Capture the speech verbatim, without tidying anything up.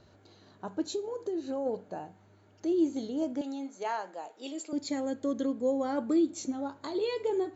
А почему ты желто? Ты из Лего ниндзяго или случайно то другого обычного Олега, например?